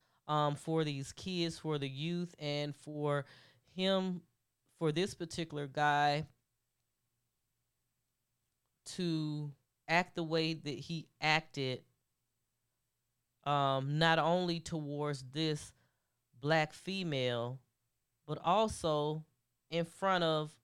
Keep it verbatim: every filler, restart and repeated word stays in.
um, for these kids, for the youth, and for him, for this particular guy to act the way that he acted, um, not only towards this black female, but also in front of